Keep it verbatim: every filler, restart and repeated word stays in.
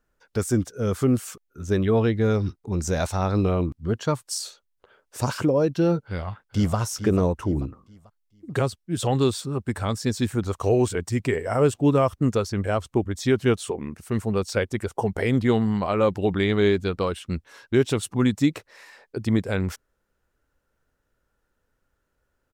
Das sind äh, fünf seniorige und sehr erfahrene Wirtschaftsfachleute, ja, die ja. was genau tun. Ganz besonders bekannt sind sie für das große, dicke Jahresgutachten, das im Herbst publiziert wird, so ein fünfhundertseitiges Kompendium aller Probleme der deutschen Wirtschaftspolitik, die mit einem